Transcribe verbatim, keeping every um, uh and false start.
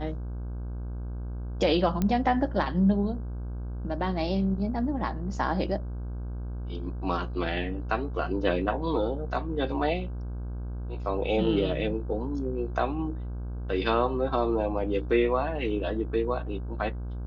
Chị còn không dám tắm nước lạnh luôn á, mà ba mẹ em dám tắm nước lạnh sợ thiệt á. Thì mệt mà, tắm nước lạnh trời nóng nữa, tắm cho nó mát. Còn em ừ. giờ em cũng tắm tùy hôm nữa, hôm nào mà về khuya quá thì đợi về khuya quá thì cũng phải